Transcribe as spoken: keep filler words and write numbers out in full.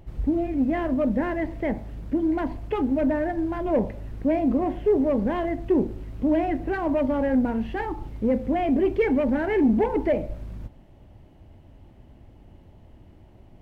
Iar vodare set, pun mastoc vodare manoc, point grosso vosare tout, point franc vosare marchand, et point briquet vosare bonté.